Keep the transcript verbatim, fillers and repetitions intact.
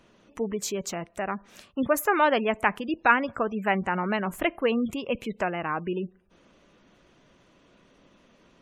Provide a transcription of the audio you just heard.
pubblici eccetera. In questo modo gli attacchi di panico diventano meno frequenti e più tollerabili.